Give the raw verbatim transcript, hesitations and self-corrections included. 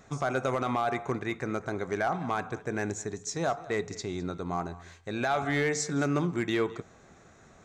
പലതവണ മാറിക്കൊണ്ടിരിക്കുന്ന തങ്കവില മാറ്റത്തിനനുസരിച്ച് അപ്ഡേറ്റ് ചെയ്യുന്നതുമാണ്. എല്ലാ വ്യൂവേഴ്സിൽ നിന്നും വീഡിയോ